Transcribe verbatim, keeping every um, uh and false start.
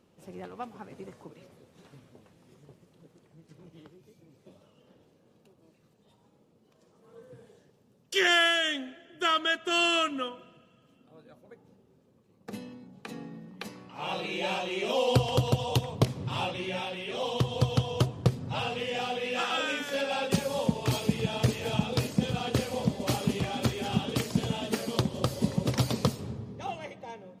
Enseguida lo vamos a ver y descubrir. ¿Quién? ¡Dame tono! Ali, ali, oh, ali, ali, oh, ali, ali, ali, se la llevó, ali, ali, ali, se la llevó, ali, ali, ali, se la llevó. ¡Chao, mexicano!